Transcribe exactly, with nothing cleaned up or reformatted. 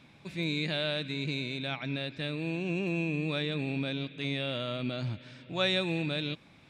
في هذه لعنة ويوم القيامة ويوم القيامة